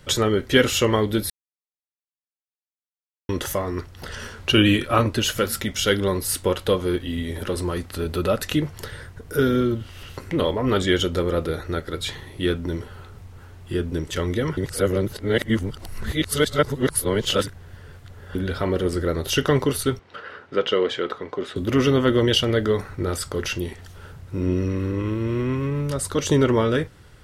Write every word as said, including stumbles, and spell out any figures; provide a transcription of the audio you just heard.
Zaczynamy pierwszą audycję Fan, czyli antyszwedzki przegląd sportowy i rozmaite dodatki. No, mam nadzieję, że dam radę nagrać jednym, jednym ciągiem. Lillehammer rozegrano trzy konkursy. Zaczęło się od konkursu drużynowego mieszanego na skoczni na skoczni normalnej.